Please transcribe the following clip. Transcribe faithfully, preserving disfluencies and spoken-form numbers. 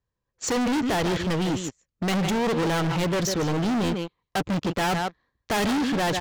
سندھی تاریخ نویس مہجور غلام حیدر سولنگی نے اپنی کتاب تاریخ راج